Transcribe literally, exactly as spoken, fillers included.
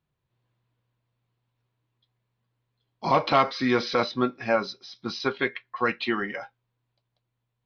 Autopsy assessment has specific criteria.